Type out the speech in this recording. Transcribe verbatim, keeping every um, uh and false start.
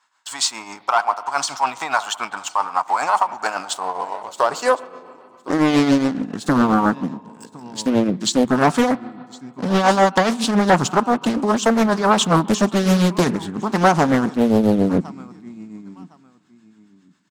σβήσει πράγματα που είχαν συμφωνηθεί να σβηστούν τέλος πάντων από έγγραφα που μπαίνανε στο, στο αρχείο, στην εικογραφία, αλλά τα έδειξε με λάθος τρόπο και μπορούσαμε να διαβάσουμε από πίσω ότι τέλειωσε. Οπότε μάθαμε ότι